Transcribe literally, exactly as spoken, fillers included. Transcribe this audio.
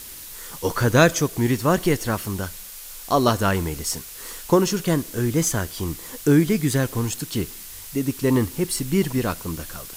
O kadar çok mürit var ki etrafında. Allah daim eylesin. Konuşurken öyle sakin, öyle güzel konuştu ki dediklerinin hepsi bir bir aklımda kaldı.